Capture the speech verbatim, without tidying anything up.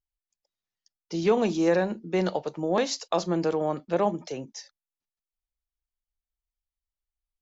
De jonge jierren binne op it moaist as men deroan weromtinkt.